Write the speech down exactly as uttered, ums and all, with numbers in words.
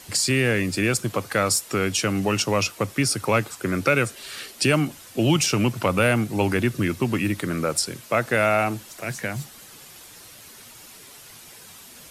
Алексея, интересный подкаст. Чем больше ваших подписок, лайков, комментариев, тем лучше мы попадаем в алгоритмы Ютуба и рекомендации. Пока! Пока!